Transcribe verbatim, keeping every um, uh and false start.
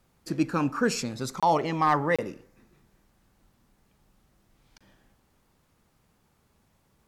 to become Christians. It's called Am I Ready?